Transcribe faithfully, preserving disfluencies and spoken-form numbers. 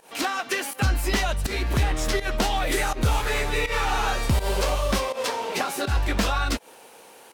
Klar distanziert, die Brettspielboys, wir haben dominiert. Kassel hat gebrannt.